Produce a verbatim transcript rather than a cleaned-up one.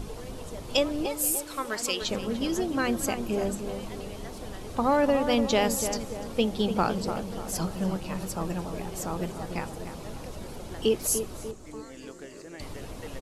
In this conversation, we're using mindset is farther than just thinking positive. It's all gonna work out, it's all gonna work out, it's all gonna work out. It's